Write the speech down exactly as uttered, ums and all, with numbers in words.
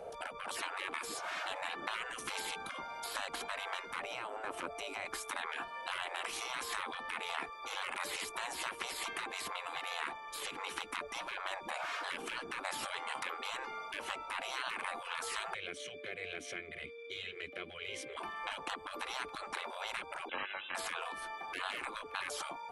Si quedas en el plano físico, se experimentaría una fatiga extrema, la energía se agotaría y la resistencia física disminuiría significativamente. La falta de sueño también afectaría la regulación del azúcar en la sangre y el metabolismo, lo que podría contribuir a problemas de salud a largo plazo.